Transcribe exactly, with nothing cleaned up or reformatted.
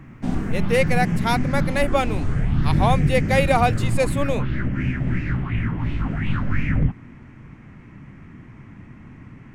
एतेक रक्षात्मक नहि बनू आ हम जे कहि रहल छी से सुनू।